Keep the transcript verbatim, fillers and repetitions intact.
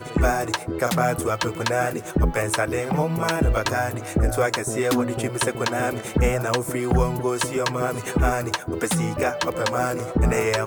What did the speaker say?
Body, Kaba to a Peponani, or Pensadem, home man of Batani, and so I can see what the dream is a Konami, and now free one go see your mommy, honey, or Pesica, or Pemani, and they are